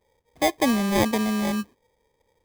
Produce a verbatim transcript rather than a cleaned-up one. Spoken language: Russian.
Это не надо меня.